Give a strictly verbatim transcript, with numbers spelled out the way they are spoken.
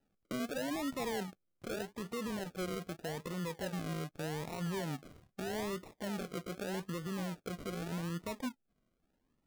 într-o lume în care prostitutinea politică prinde termenul pe avânt, e o extindere pe care devine o specie reglementată?